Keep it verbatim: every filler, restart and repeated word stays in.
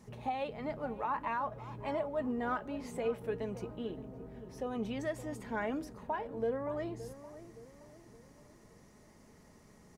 decay and it would rot out and it would not be safe for them to eat. So in Jesus' times, quite literally,